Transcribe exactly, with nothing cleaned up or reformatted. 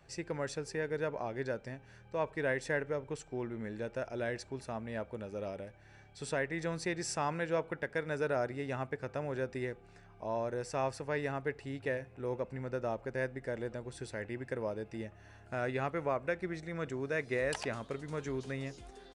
इसी कमर्शियल से अगर जब आगे जाते हैं तो आपकी राइट साइड पे आपको स्कूल भी मिल जाता है। अलाइड स्कूल सामने ही आपको नज़र आ रहा है। सोसाइटी जो सी है जी सामने जो आपको टक्कर नज़र आ रही है यहाँ पे ख़त्म हो जाती है। और साफ़ सफाई यहाँ पे ठीक है, लोग अपनी मदद आपके तहत भी कर लेते हैं, कुछ सोसाइटी भी करवा देती है। यहाँ पे वापडा की बिजली मौजूद है, गैस यहाँ पर भी मौजूद नहीं है।